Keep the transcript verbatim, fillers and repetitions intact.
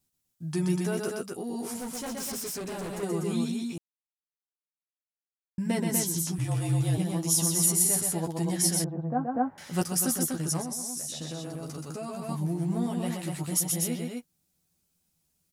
de méthode aux frontières de ce que la théorie, même si nous pouvions réunir les conditions nécessaires pour obtenir ce résultat, votre simple présence, la chaleur de votre corps, vos mouvements, l'air que vous respirez,